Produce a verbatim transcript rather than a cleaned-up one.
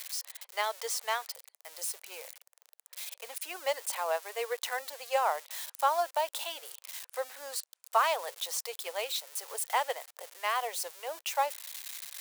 troops now dismounted and disappeared. In a few minutes, however, they returned to the yard, followed by Katie, from whose violent gesticulations it was evident that matters of no trifle